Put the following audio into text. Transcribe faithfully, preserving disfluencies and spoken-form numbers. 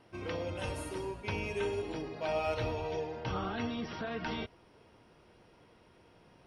सुबीर उपारो आणि सजी